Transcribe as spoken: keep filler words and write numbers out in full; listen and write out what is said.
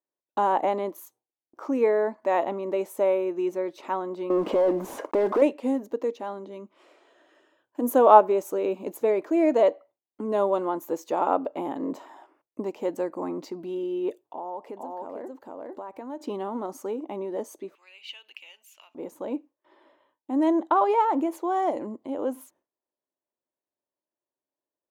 Uh, and it's clear that, I mean, they say these are challenging kids. They're great kids, but they're challenging. And so obviously it's very clear that no one wants this job, and the kids are going to be all kids all of color, kids of color, Black and Latino mostly. I knew this before they showed the kids, obviously. And then, oh yeah, guess what? It was